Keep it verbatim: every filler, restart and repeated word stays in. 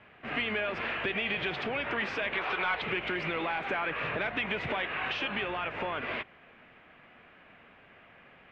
Females, they needed just twenty-three seconds to notch victories in their last outing, and I think this fight should be a lot of fun.